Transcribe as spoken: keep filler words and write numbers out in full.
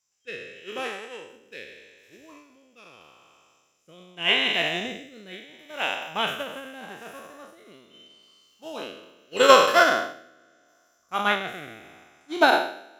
うまいってこういうもんだ。そんな演歌に夢自分の言うことなら増田さんなんて誘ってません。もういい、俺は帰る。構いません。今